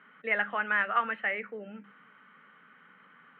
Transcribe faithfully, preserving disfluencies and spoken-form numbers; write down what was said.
เรียนละครมาก็เอามาใช้คุ้ม